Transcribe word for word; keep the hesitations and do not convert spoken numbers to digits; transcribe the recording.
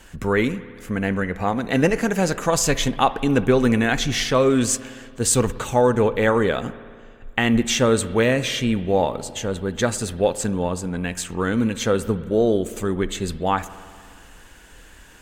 Bree from a neighboring apartment. And then it kind of has a cross-section up in the building, and it actually shows the sort of corridor area, and it shows where she was. It shows where Justice Watson was in the next room, and it shows the wall through which his wife